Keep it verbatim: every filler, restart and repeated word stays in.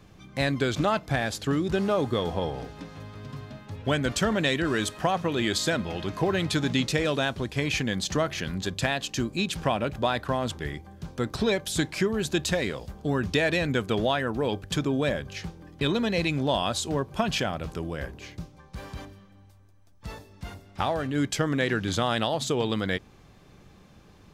and does not pass through the no-go hole. When the terminator is properly assembled according to the detailed application instructions attached to each product by Crosby, the clip secures the tail or dead end of the wire rope to the wedge, eliminating loss or punch-out of the wedge. Our new terminator design also eliminates